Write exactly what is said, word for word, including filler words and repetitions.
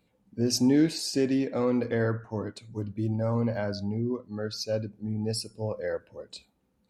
This new city-owned airport would be known as New Merced Municipal Airport.